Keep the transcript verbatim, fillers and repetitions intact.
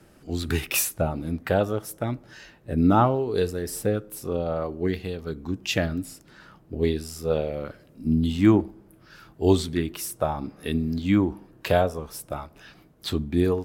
Uzbekistan and Kazakhstan. And now, as I said, uh, we have a good chance with uh, new Uzbekistan and new Kazakhstan to build